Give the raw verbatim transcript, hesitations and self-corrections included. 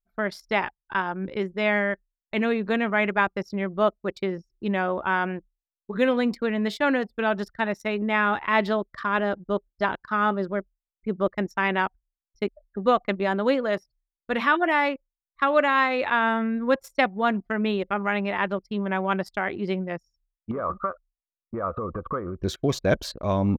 first step? Um, is there, I know you're going to write about this in your book, which is, you know, um, we're going to link to it in the show notes, but I'll just kind of say now agile kata book dot com is where people can sign up to get the book and be on the wait list. But how would I, how would I, um, what's step one for me if I'm running an agile team and I want to start using this? Yeah. Yeah. So that's great. There's four steps. Um,